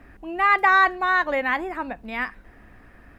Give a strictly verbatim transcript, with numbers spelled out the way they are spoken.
มึงหน้าด้านมากเลยนะที่ทำแบบเนี้ย